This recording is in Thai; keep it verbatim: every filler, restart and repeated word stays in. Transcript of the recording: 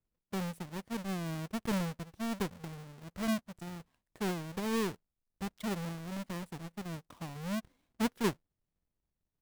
เป็นสารคดีที่กำลังเป็นที่โด่งดังและท่านอาจจะเคยได้รับชมแล้วนะคะสารคดีของ Netflix